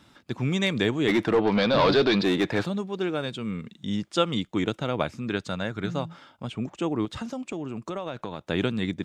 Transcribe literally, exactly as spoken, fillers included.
근데 국민의힘 내부 얘기 들어보면은 네. 어제도 이제 이게 대선 후보들 간에 좀 이점이 있고 이렇다라고 말씀드렸잖아요. 그래서 음. 아마 전국적으로 찬성 쪽으로 좀 끌어갈 것 같다 이런 얘기들이